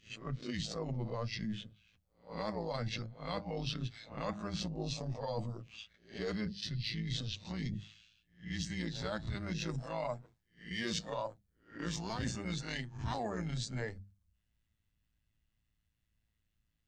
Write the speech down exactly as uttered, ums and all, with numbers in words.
Please tell them about Jesus. Not Elijah, not Moses, not principles from Proverbs. Get it to Jesus, please. He's the exact image of God. He is God. There's life in his name, power in his name.